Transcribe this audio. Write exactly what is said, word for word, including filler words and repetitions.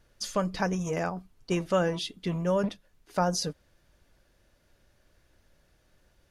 Frontalière des Vosges du Nord-Pfalz.